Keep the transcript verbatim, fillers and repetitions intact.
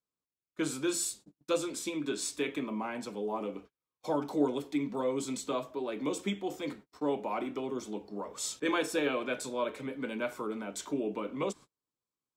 Because this doesn't seem to stick in the minds of a lot of hardcore lifting bros and stuff, but like most people think pro bodybuilders look gross. They might say, oh, that's a lot of commitment and effort and that's cool, but most